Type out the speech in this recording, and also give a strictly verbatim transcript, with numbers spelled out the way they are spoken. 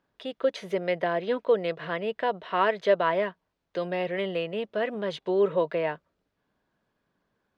कि कुछ जिम्मेदारियों को निभाने का भार जब आया तो मैं ऋण लेने पर मजबूर हो गया।